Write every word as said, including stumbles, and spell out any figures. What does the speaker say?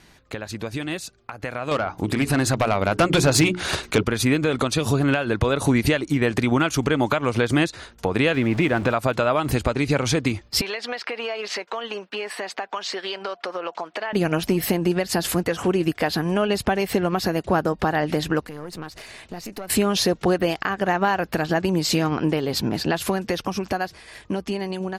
que la situación es aterradora, utilizan esa palabra. Tanto es así que el presidente del Consejo General del Poder Judicial y del Tribunal Supremo, Carlos Lesmes, podría dimitir ante la falta de avances. Patricia Rossetti. Si Lesmes quería irse con limpieza, está consiguiendo todo lo contrario, nos dicen diversas fuentes jurídicas. No les parece lo más adecuado para el desbloqueo. Es más, la situación se puede agravar tras la dimisión de Lesmes. Las fuentes consultadas no tienen ninguna